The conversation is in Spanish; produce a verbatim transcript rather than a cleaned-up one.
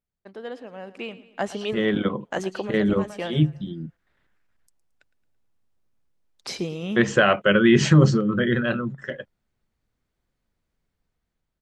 Cuentos de los hermanos Grimm, así mismo, Hello, así como esa Hello animación. Kitty. Sí. Estaba perdidísimo, solo no hay una nunca.